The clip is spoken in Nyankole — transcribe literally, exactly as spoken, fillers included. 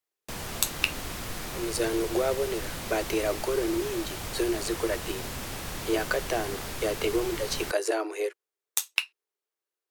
Omuzaano gwabonera bateera goolo nyingi zoona zikuratiine. Eya kataano yateebwa omu dakiika za muheru.